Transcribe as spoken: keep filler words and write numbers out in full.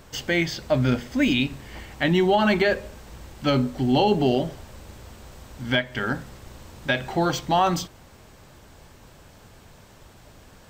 space of the flea, and you want to get the global vector that corresponds